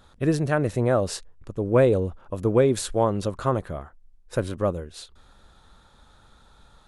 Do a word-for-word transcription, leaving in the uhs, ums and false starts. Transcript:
"It isn't anything else but the wail of the wave swans of Connachar," said his brothers.